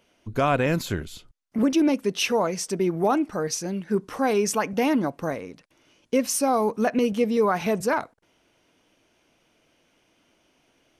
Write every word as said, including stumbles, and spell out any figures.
God answers. Would you make the choice to be one person who prays like Daniel prayed? If so, let me give you a heads up.